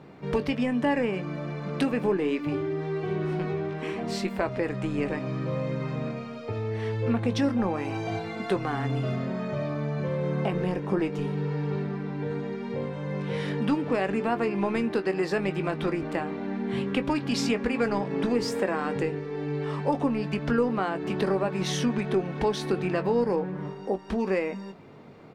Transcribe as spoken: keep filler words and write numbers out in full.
Potevi andare dove volevi. Si fa per dire. Ma che giorno è domani? È mercoledì. Dunque arrivava il momento dell'esame di maturità, che poi ti si aprivano due strade. O con il diploma ti trovavi subito un posto di lavoro, oppure